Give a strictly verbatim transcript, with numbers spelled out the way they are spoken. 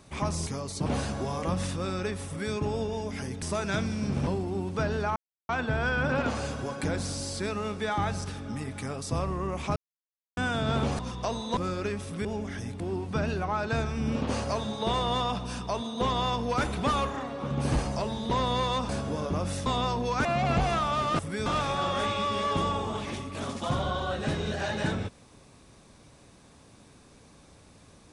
حسك ورفرف بروحك صنم بل على وكسر بعزمك صرح الله رف بروحك بالعلم الله الله أكبر الله ورفاه